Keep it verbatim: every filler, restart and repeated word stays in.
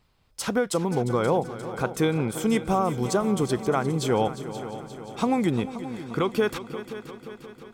차별점은 뭔가요? 같은 순위파 무장 조직들 아닌지요? 황운규님, 그렇게